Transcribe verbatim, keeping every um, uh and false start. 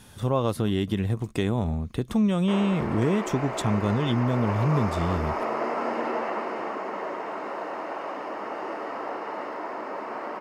돌아가서 얘기를 해볼게요. 대통령이 왜 조국 장관을 임명을 했는지.